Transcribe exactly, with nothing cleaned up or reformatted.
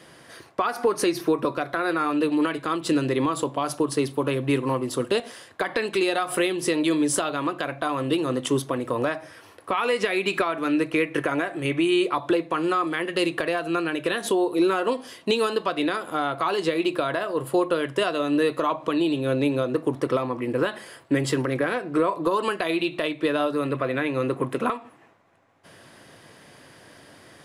Passport size photo கரெக்டான நான் வந்து முன்னாடி காமிச்சிருந்தேன் தெரியுமா. ஸோ பாஸ்போர்ட் சைஸ் ஃபோட்டோ எப்படி இருக்கணும் அப்படின்னு சொல்லிட்டு கட் அண்ட் கிளியராக ஃப்ரேம்ஸ் எங்கேயும் மிஸ் ஆகாமல் கரெக்டாக வந்து இங்கே வந்து சூஸ் பண்ணிக்கோங்க. காலேஜ் ஐடி கார்டு வந்து கேட்டிருக்காங்க. மேபி அப்ளை பண்ணால் மேண்டட்டரி கிடையாதுன்னு தான் நினைக்கிறேன். ஸோ எல்லாரும் நீங்கள் வந்து பார்த்தீங்கன்னா காலேஜ் ஐடி கார்டை ஒரு ஃபோட்டோ எடுத்து அதை வந்து க்ராப் பண்ணி நீங்கள் வந்து இங்கே வந்து கொடுத்துக்கலாம் அப்படின்றத மென்ஷன் பண்ணியிருக்காங்க. கவர்மெண்ட் ஐடி டைப் ஏதாவது வந்து பார்த்தீங்கன்னா நீங்கள் வந்து கொடுத்துக்கலாம்.